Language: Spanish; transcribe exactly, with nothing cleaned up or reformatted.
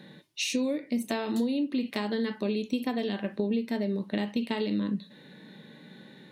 Schur estaba muy implicado en la política de la República Democrática Alemana.